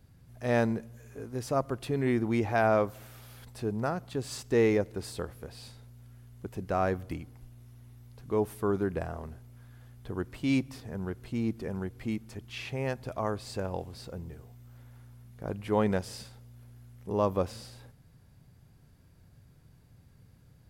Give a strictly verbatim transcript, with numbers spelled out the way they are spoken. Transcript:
And this opportunity that we have to not just stay at the surface, but to dive deep, to go further down, to repeat and repeat and repeat, to chant ourselves anew. God, join us, love us,